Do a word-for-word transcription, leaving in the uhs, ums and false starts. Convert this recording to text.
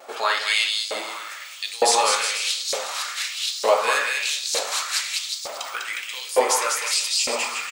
play here, and also right there, but you can probably fix that like stitching.